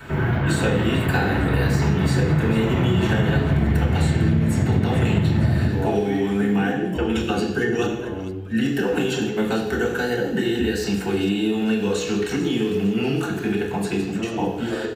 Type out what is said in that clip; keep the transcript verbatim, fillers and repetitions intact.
Isso aí, cara, é assim, isso aí também ele já, já ultrapassou o limite totalmente. O Neymar também quase perdeu, literalmente, o Neymar quase perdeu a carreira dele, assim, foi um negócio de outro nível. Nunca que deveria acontecer isso no futebol.